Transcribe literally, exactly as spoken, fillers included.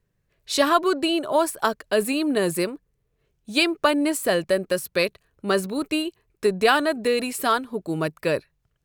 شہاب الدین اوس اکھ عظیٖم نٲظِم ییٚمۍ پننِس سلطنتس پٮ۪ٹھ مضبوٗطی تہٕ دیانت دٲری سان حکوٗمت کٔر۔